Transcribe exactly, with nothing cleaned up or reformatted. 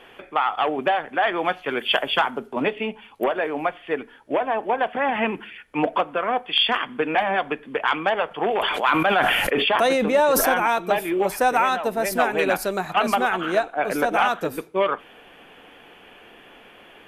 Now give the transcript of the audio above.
يطلع او ده لا يمثل الشعب التونسي ولا يمثل ولا ولا فاهم مقدرات الشعب انها عماله تروح وعماله الشعب. طيب يا استاذ عاطف استاذ عاطف اسمعني لو سمحت اسمعني يا استاذ عاطف. الدكتور